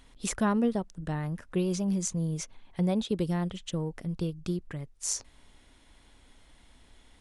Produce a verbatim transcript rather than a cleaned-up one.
He scrambled up the bank, grazing his knees, and then she began to choke and take deep breaths.